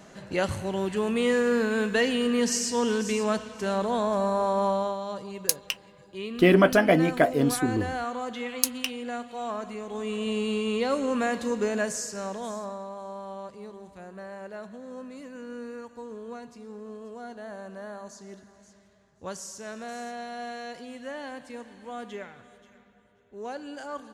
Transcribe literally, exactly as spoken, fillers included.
يخرج من بين الصلب والترائب Ker ma Tanganyika en Suluhu. يوم تبلى السرائر فما له من قوة ولا ناصر والسماء ذات الرجع والأرض